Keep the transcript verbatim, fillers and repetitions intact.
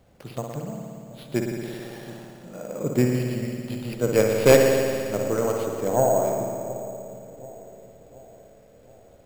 tout simplement. C'était euh, au début du dix-neuvième siècle, Napoléon, et cetera